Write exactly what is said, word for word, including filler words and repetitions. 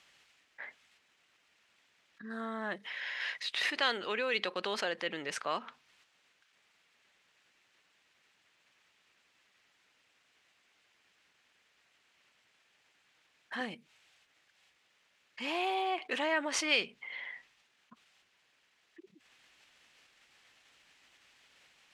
はい。普段お料理とかどうされてるんですか？はい。ええ、羨ましい。